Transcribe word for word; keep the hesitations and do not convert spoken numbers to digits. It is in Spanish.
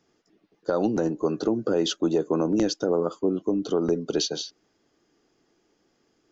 Kaunda encontró un país cuya economía estaba bajo el control de empresas.